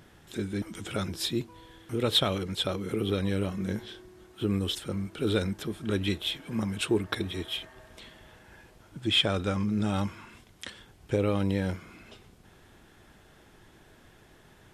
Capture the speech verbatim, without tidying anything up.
Wtedy we Francji wracałem cały rozanielony z mnóstwem prezentów dla dzieci, bo mamy czwórkę dzieci. Wysiadam na peronie